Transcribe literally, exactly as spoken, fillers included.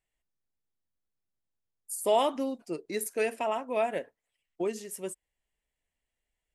Só adulto. Isso que eu ia falar agora. Hoje, se você